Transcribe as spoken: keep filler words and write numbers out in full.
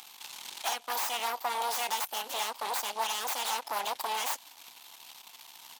É possível conduzir este avião com segurança de acordo com as